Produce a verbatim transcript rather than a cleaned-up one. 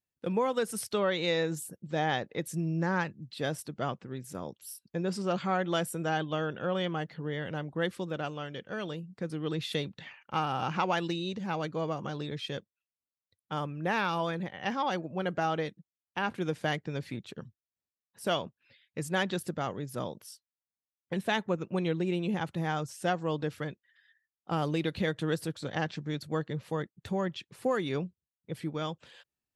The moral of the story is that it's not just about the results. And this was a hard lesson that I learned early in my career. And I'm grateful that I learned it early because it really shaped uh, how I lead, how I go about my leadership um, now, and how I went about it after the fact in the future. So it's not just about results. In fact, when you're leading, you have to have several different uh, leader characteristics or attributes working for towards for you, if you will.